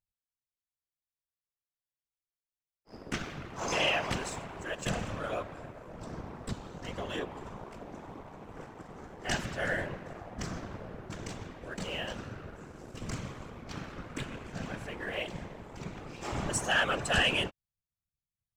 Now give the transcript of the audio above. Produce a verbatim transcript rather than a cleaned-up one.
Yeah, we'll just stretch out the rub. Make a loop. Half turn. Work in. Try my figure eight. This time I'm tying it